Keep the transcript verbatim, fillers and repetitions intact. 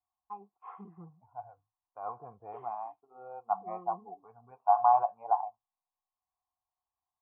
Hay. Tớ cũng thường thế mà, cứ nằm nghe Ừ, xong đúng ngủ rồi. quên không biết sáng mai lại nghe lại.